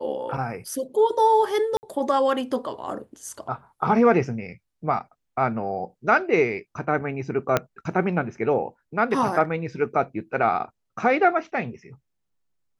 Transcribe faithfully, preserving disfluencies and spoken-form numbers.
はい。そこの辺のこだわりとかはあるんですか？あ、あれはですね、まあ、あの、なんで固めにするか、固めなんですけど、なんで固はい。めにするかって言ったら、替え玉したいんですよ。